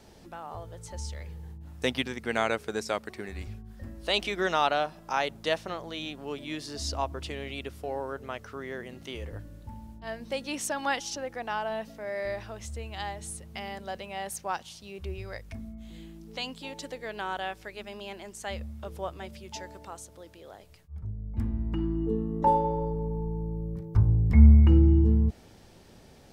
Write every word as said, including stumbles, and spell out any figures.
about all of its history. Thank you to the Granada for this opportunity. Thank you, Granada. I definitely will use this opportunity to forward my career in theater. Um, thank you so much to the Granada for hosting us and letting us watch you do your work. Thank you to the Granada for giving me an insight of what my future could possibly be like.